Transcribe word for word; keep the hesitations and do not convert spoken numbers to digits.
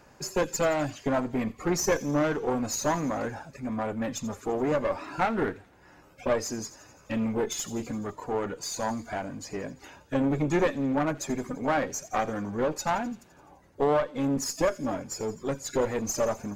that uh, you can either be in preset mode or in the song mode. I think I might have mentioned before, we have a hundred places in which we can record song patterns here. And we can do that in one or two different ways, either in real time or in step mode. So let's go ahead and start off in